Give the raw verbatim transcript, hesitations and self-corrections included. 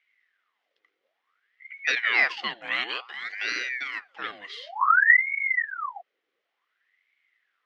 I promise.